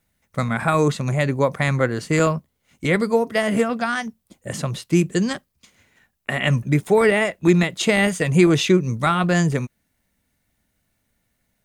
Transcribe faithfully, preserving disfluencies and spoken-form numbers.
from our house, and we had to go up Ham Brothers Hill. You ever go up that hill, God? That's some steep, isn't it? And before that, we met Chess, and he was shooting robins, and